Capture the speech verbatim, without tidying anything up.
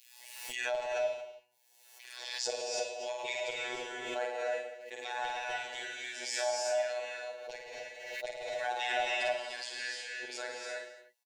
Yeah. So walking through like in my mind, you use a song, like like around the alley yesterday. It was like